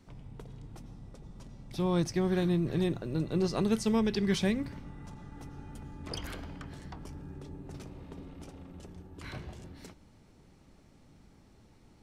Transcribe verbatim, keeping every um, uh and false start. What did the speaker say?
So, jetzt gehen wir wieder in, den, in, den, in das andere Zimmer mit dem Geschenk.